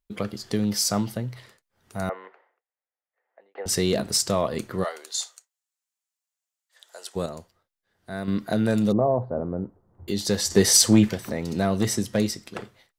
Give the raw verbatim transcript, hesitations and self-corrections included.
look like it's doing something. Um, and you can see at the start it grows as well. Um, and then the last element is just this sweeper thing. Now this is basically